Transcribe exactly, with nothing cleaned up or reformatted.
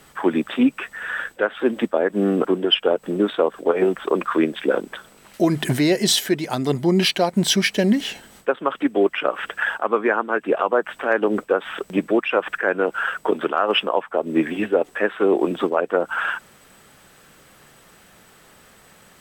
Politik. Das sind die beiden Bundesstaaten New South Wales und Queensland. Und wer ist für die anderen Bundesstaaten zuständig? Das macht die Botschaft. Aber wir haben halt die Arbeitsteilung, dass die Botschaft keine konsularischen Aufgaben wie Visa, Pässe und so weiter